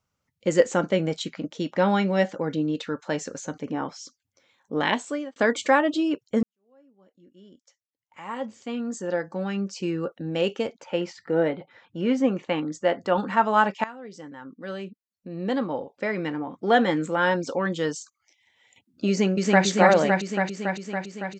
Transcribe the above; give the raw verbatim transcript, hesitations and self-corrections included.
Is it something that you can keep going with, or do you need to replace it with something else? Lastly, the third strategy, enjoy what you eat. Add things that are going to make it taste good, using things that don't have a lot of calories in them, really minimal, very minimal. Lemons, limes, oranges, using, using fresh garlic, using, fresh, using, fresh, using, fresh, fresh,